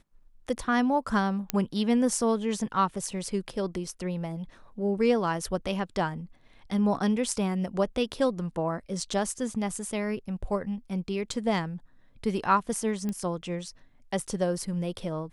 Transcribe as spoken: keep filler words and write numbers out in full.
The time will come when even the soldiers and officers who killed these three men will realize what they have done, and will understand that what they killed them for is just as necessary, important, and dear to them, to the officers and soldiers, as to those whom they killed.